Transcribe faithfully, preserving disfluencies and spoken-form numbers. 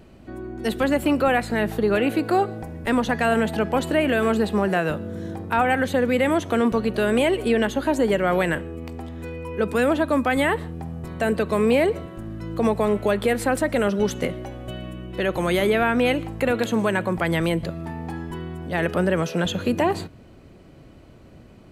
Después de cinco horas en el frigorífico, hemos sacado nuestro postre y lo hemos desmoldado. Ahora lo serviremos con un poquito de miel y unas hojas de hierbabuena. Lo podemos acompañar tanto con miel como con cualquier salsa que nos guste, pero como ya lleva miel, creo que es un buen acompañamiento. Ya le pondremos unas hojitas.